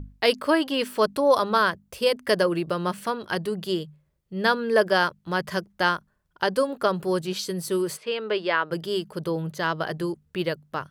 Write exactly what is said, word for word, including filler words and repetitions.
ꯑꯩꯈꯣꯏꯒꯤ ꯐꯣꯇꯣ ꯑꯃ ꯊꯦꯠꯀꯗꯧꯔꯤꯕ ꯃꯐꯝ ꯑꯗꯨꯒꯤ ꯅꯝꯂꯒ ꯃꯊꯛꯇ ꯑꯗꯨꯝ ꯀꯝꯄꯣꯖꯤꯁꯟꯁꯨ ꯁꯦꯝꯕ ꯌꯥꯕꯒꯤ ꯈꯨꯗꯣꯡꯆꯥꯕ ꯑꯗꯨ ꯄꯤꯔꯛꯄ꯫